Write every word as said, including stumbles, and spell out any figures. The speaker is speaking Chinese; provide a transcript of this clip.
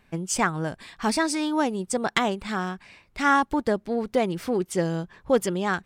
勉强了，好像是因为你这么爱他，他不得不对你负责或怎么样，